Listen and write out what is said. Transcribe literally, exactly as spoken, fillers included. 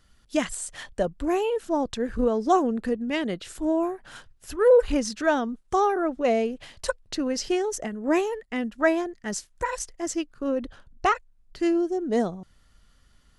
Yes, the brave Walter, who alone could manage four, threw his drum far away, took to his heels, and ran and ran as fast as he could back to the mill.